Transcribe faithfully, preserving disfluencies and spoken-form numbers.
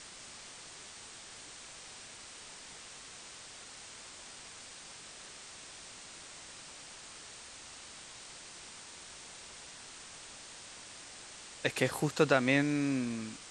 Es que justo también